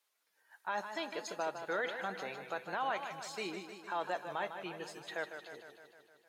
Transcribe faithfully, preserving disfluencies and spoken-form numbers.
I think it's about bird hunting, but now I can see how that might be misinterpreted.